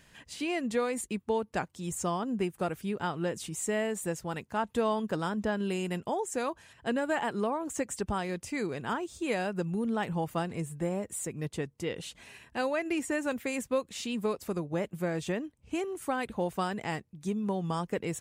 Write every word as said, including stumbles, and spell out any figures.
She enjoys Ipoh Takison. They've got a few outlets, she says. There's one at Katong, Kelantan Lane, and also another at Lorong six Toa Payoh too. And I hear the Moonlight Hor Fun is their signature dish. Now, Wendy says on Facebook she votes for the wet version. Hin Fried Hor Fun at Ghim Moh Market is